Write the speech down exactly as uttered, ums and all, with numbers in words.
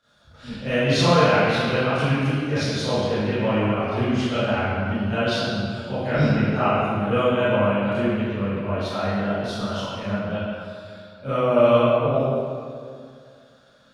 Eh, vi sa ju där liksom, den absolut viktigaste beståndsdelen var ju att Ryssland där kom vidare sen och att militärfunktionen var naturligt och inte bara i Sverige där sådana saker hände. Uh, och